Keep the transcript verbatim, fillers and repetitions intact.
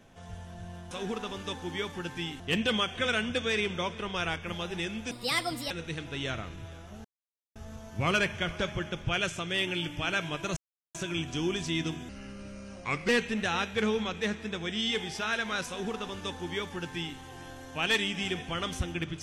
സൗഹൃദ ബന്ധമൊക്കെ ഉപയോഗപ്പെടുത്തി എന്റെ മക്കളെ രണ്ടുപേരെയും ഡോക്ടർമാരാക്കണം, അതിന് എന്ത് ത്യാഗം ചെയ്യാൻ അദ്ദേഹം തയ്യാറാണ്. വളരെ കഷ്ടപ്പെട്ട് പല സമയങ്ങളിൽ പല മദ്രസകളിൽ ജോലി ചെയ്തും അദ്ദേഹത്തിന്റെ ആഗ്രഹവും അദ്ദേഹത്തിന്റെ വലിയ വിശാലമായ സൗഹൃദ ബന്ധമൊക്കെ ഉപയോഗപ്പെടുത്തി പല രീതിയിലും പണം സംഘടിപ്പിച്ച്